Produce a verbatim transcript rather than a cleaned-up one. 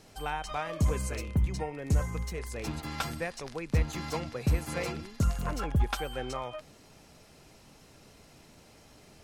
Slide by and whiz aid, you on another piss age. Is that the way that you gon' be his age? I know you're feeling all